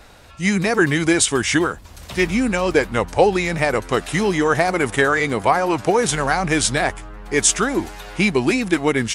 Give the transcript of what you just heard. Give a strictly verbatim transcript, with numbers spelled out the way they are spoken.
You never knew this for sure. Did you know that Napoleon had a peculiar habit of carrying a vial of poison around his neck? It's true. He believed it would ensure